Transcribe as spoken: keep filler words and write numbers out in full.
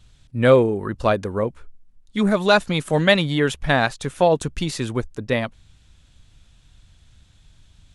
"No," replied the rope. "You have left me for many years past to fall to pieces with the damp.